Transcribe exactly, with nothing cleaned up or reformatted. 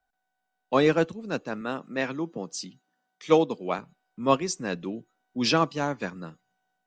On y retrouve notamment Merleau-Ponty, Claude Roy, Maurice Nadeau ou Jean-Pierre Vernant.